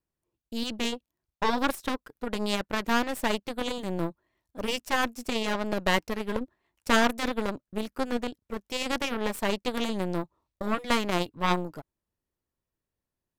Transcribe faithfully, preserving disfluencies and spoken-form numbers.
EBay, Overstock തുടങ്ങിയ പ്രധാന സൈറ്റുകളിൽ നിന്നോ റീചാർജ് ചെയ്യാവുന്ന ബാറ്ററികളും ചാർജറുകളും വിൽക്കുന്നതിൽ പ്രത്യേകതയുള്ള സൈറ്റുകളിൽ നിന്നോ ഓൺലൈനായി വാങ്ങുക.